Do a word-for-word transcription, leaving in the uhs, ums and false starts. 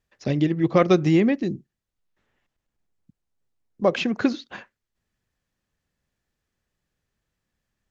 Sen gelip yukarıda diyemedin. Bak şimdi kız